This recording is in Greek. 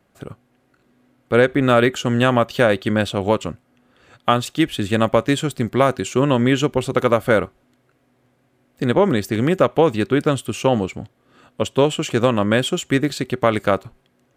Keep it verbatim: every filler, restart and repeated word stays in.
Πρέπει να ρίξω μια ματιά εκεί μέσα, Watson. Αν σκύψεις για να πατήσω στην πλάτη σου, νομίζω πως θα τα καταφέρω. Την επόμενη στιγμή τα πόδια του ήταν στους ώμους μου. Ωστόσο, σχεδόν αμέσως πήδηξε και πάλι κάτω.